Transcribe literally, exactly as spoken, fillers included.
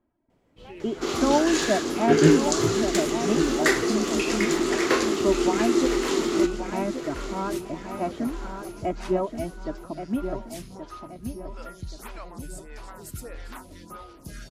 It shows that every technique provided has the heart and passion as well as the commitment.